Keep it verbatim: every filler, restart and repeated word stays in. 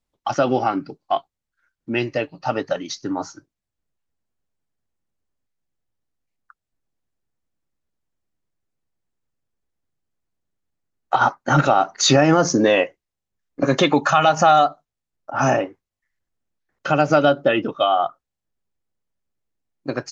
朝ごはんとか、明太子食べたりしてます？あ、なんか違いますね。なんか結構辛さ、はい。辛さだったりとか、なんか